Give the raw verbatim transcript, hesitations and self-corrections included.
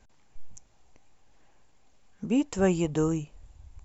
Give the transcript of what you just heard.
битва едой